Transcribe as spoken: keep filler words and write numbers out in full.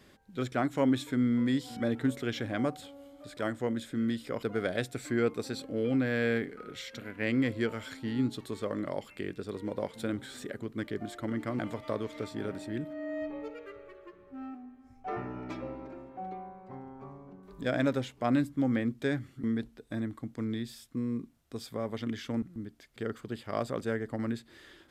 Das Klangforum ist für mich meine künstlerische Heimat. Das Klangforum ist für mich auch der Beweis dafür, dass es ohne strenge Hierarchien sozusagen auch geht. Also dass man da auch zu einem sehr guten Ergebnis kommen kann, einfach dadurch, dass jeder das will. Ja, einer der spannendsten Momente mit einem Komponisten, das war wahrscheinlich schon mit Georg Friedrich Haas, als er gekommen ist.